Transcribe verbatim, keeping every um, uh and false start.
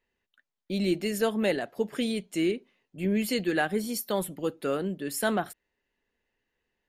Il est désormais la propriété du musée de la Résistance bretonne de Saint-Martin.